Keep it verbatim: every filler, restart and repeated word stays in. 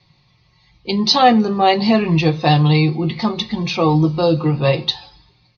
In time the Meinheringer family would come to control the burgravate.